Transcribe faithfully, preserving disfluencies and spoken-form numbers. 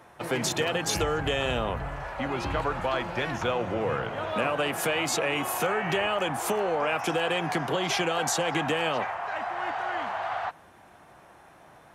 Instead, it's third down. He was covered by Denzel Ward. Now they face a third down and four after that incompletion on second down.